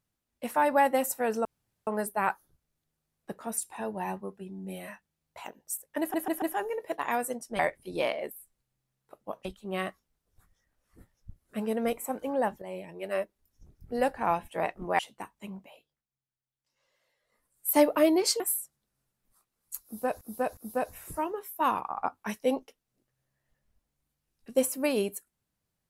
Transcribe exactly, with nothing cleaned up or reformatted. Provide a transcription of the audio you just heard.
if I wear this for as long, long as that, the cost per wear will be mere pence. And if, if, if, if I'm going to put that hours into it for years, but what making it, I'm going to make something lovely. I'm going to look after it, and where should that thing be? So I initially, but but but from afar, I think this reads